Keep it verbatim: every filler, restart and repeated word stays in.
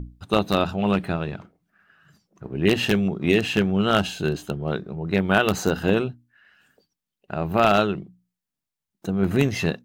החטאת הרחמון לקריא. אבל יש, יש אמונה שאתה מגיע מעל השכל, אבל אתה מבין ש...